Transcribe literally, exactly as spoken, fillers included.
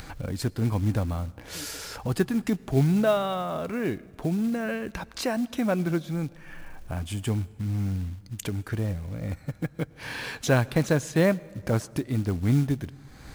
있었던 겁니다만, 어쨌든 그 봄날을 봄날답지 않게 만들어주는 아주 좀, 음, 좀 그래요. 자, 캔사스의 Dust in the Wind